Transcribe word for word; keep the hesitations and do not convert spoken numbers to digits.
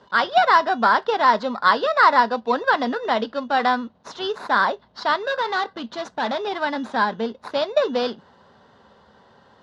ஐயராக பாக்கியராஜும் ஐயனாராக பொன்வண்ணனும் நடிக்கும் படம். ஸ்ரீ சாய் சண்முகனார் பிக்சர்ஸ் பட நிறுவனம் சார்பில் செந்தில்வேல்